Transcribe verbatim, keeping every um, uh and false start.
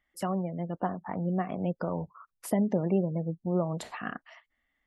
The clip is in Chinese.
教你的那个办法，你买那个三得利的那个乌龙茶，